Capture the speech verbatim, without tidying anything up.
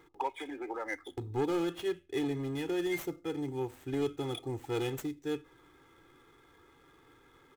готвени за голямия футбол. Отбора вече елиминира един съперник в лигата на конференциите.